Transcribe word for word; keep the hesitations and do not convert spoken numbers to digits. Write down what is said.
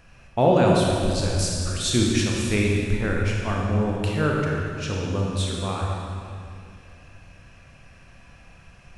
All else we possess and pursue shall fade and perish, our moral character shall alone survive.